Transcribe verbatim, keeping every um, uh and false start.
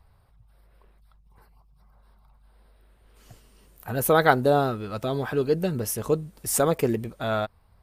احنا السمك عندنا بيبقى طعمه حلو جدا، بس خد السمك اللي بيبقى